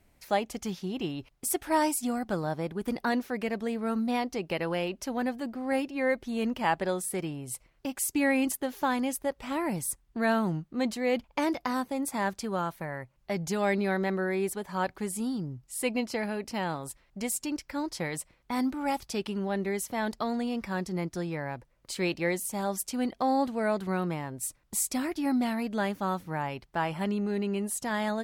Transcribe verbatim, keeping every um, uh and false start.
flight to Tahiti. Surprise your beloved with an unforgettably romantic getaway to one of the great European capital cities. Experience the finest that Paris, Rome, Madrid, and Athens have to offer. Adorn your memories with hot cuisine, signature hotels, distinct cultures, and breathtaking wonders found only in continental Europe. Treat yourselves to an old-world romance. Start your married life off right by honeymooning in style